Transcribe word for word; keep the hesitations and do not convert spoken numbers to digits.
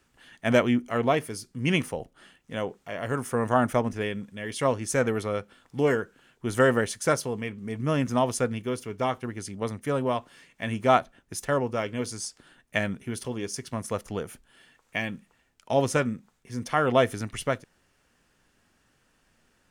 and that we our life is meaningful. You know, I, I heard from Aaron Feldman today in, in Eretz Yisrael. He said there was a lawyer who was very, very successful and made made millions, and all of a sudden he goes to a doctor because he wasn't feeling well, and he got this terrible diagnosis, and he was told he has six months left to live. And all of a sudden, his entire life is in perspective.